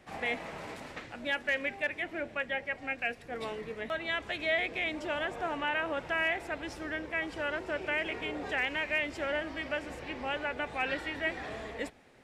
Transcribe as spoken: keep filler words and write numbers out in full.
पे अब यहाँ पेमेंट करके फिर ऊपर जाके अपना टेस्ट करवाऊंगी मैं। और यहाँ पे ये है कि इंश्योरेंस तो हमारा होता है, सभी स्टूडेंट का इंश्योरेंस होता है, लेकिन चाइना का इंश्योरेंस भी बस उसकी बहुत ज़्यादा पॉलिसीज़ है।